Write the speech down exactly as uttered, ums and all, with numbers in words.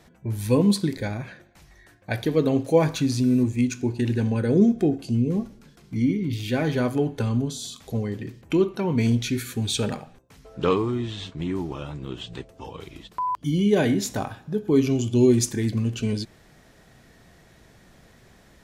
Vamos clicar. Aqui eu vou dar um cortezinho no vídeo porque ele demora um pouquinho e já já voltamos com ele totalmente funcional. Dois mil anos depois. E aí está, depois de uns dois, três minutinhos.